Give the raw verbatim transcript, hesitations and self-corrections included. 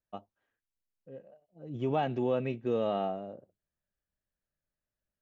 呃，一万多那个